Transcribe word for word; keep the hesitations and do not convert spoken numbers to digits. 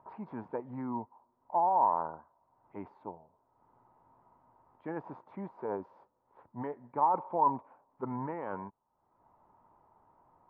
teaches that you are a soul. Genesis two says, God formed the man